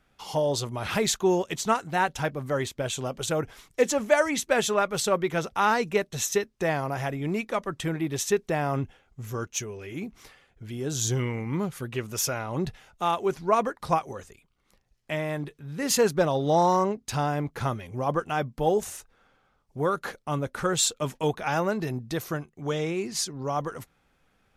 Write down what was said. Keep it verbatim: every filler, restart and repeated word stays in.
halls of my high school. It's not that type of very special episode. It's a very special episode because I get to sit down. I had a unique opportunity to sit down virtually via Zoom, forgive the sound, uh, with Robert Clotworthy. And this has been a long time coming. Robert and I both work on The Curse of Oak Island in different ways. Robert, of